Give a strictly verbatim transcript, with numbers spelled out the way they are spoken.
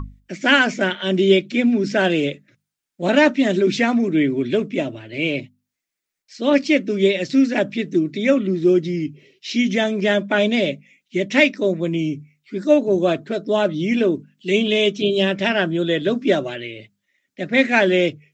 အစအစအန္တရာယ်ကင်းမှုစတဲ့ဝါဒပြန်လှုပ်ရှားမှုတွေကိုလုပ်ပြပါတယ်စောချစ်သူရဲ့အစုစပ်ဖြစ်သူတရုတ်လူဆိုးကြီးရှီဂျန်ဂျန်ပိုင်တဲ့ရထိုက်ကုမ္ပဏီရွှေကုတ်ကိုကထွက်သွားပြီလို့လိန်လေကျင်ညာထားတာမျိုးလည်းလုပ်ပြပါတယ်တစ်ဖက်ကလည်း